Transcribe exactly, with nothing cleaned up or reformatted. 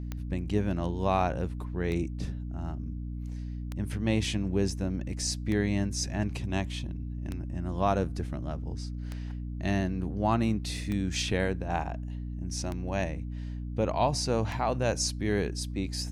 I've been given a lot of great um, information, wisdom, experience, and connection in, in a lot of different levels, and wanting to share that in some way, but also how that Spirit speaks